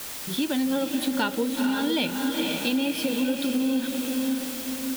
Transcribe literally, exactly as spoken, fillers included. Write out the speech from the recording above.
কি মানে ধরো কিছু কাপড় কিনে আনলে, এনে সেগুলো তুমি